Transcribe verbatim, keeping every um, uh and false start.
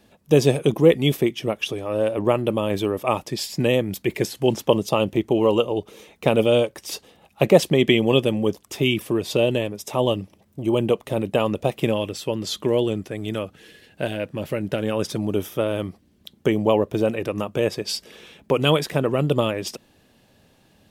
There's a, a great new feature, actually, a, a randomizer of artists' names, because once upon a time people were a little kind of irked. I guess me being one of them with T for a surname, it's Talon. You end up kind of down the pecking order, so on the scrolling thing, you know, uh, my friend Danny Allison would have um, been well represented on that basis. But now it's kind of randomised.